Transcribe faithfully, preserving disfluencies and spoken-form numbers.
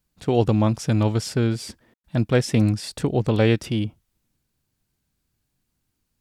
to all the monks and novices, and blessings to all the laity.